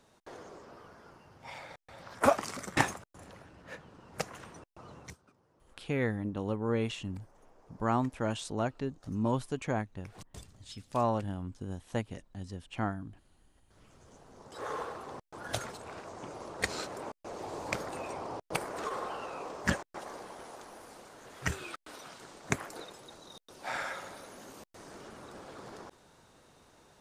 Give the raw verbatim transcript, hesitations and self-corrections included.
Care and deliberation, the brown thrush selected the most attractive, and she followed him through the thicket as if charmed.